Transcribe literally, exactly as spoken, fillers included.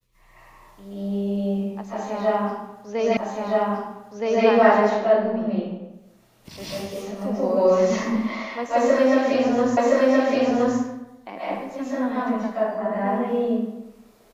E assim já usei, assim já usei, usei várias para dormir. Achei muito boas. Mas também já fiz umas, mas também já fiz umas, é, pensando na ficar acordada e